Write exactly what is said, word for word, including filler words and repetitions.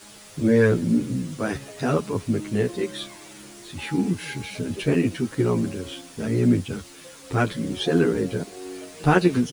where by help of magnetics, it's a huge twenty-two kilometers diameter particle accelerator, particles